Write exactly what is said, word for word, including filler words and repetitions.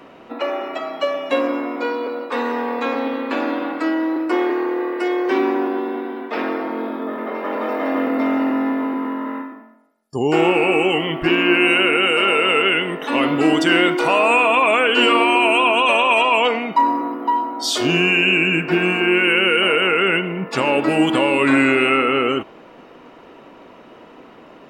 东边看不见太阳，西边找不到月。